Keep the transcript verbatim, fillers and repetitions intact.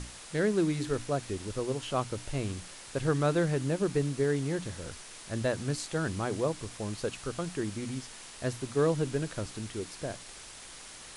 Mary Louise reflected with a little shock of pain that her mother had never been very near to her, and that Miss Stern might well perform such perfunctory duties as the girl had been accustomed to expect.